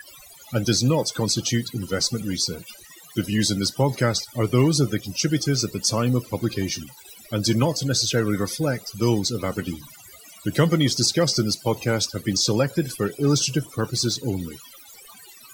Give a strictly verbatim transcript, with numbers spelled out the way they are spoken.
and does not constitute investment research. The views in this podcast are those of the contributors at the time of publication and do not necessarily reflect those of Aberdeen. The companies discussed in this podcast have been selected for illustrative purposes only.